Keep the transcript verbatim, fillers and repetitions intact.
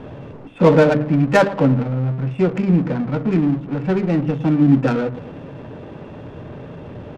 Sobre l'activitat contra la depressió clínica en ratolins, les evidències són limitades.